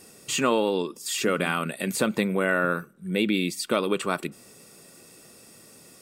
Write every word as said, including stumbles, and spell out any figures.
showdown and something where maybe Scarlet Witch will have to